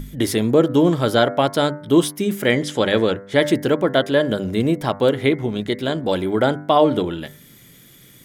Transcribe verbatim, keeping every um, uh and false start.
December दोन हजार पांचांत दोस्ती फ्रेंड्स फॉरएव्हर ह्या चित्रपटांतल्यान नंदिनी थापर हे भुमिकेंतल्यान बॉलिवूडांत पावल दवरलें.